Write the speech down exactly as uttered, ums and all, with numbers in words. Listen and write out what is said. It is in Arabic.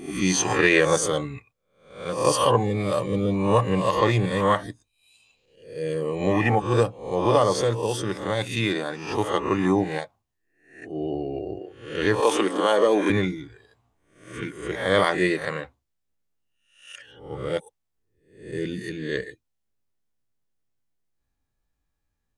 في سخرية مثلا، تسخر من من من آخرين، من أي واحد، موجودين موجودة موجودة على وسائل التواصل الاجتماعي كتير، يعني بنشوفها كل يوم يعني. وغير التواصل الاجتماعي بقى وبين ال... في الحياة العادية كمان. ال... ال...